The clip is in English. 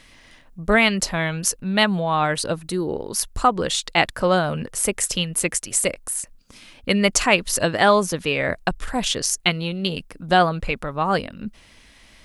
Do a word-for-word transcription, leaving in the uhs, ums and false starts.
Brantôme's Memoirs of Duels, published at Cologne, sixteen sixty-six. In the types of Elsevier, a precious and unique vellum paper volume.